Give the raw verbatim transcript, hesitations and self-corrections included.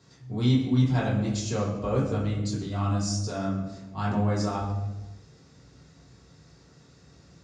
We've we've had a mixture of both. I mean, to be honest, um, I'm always up.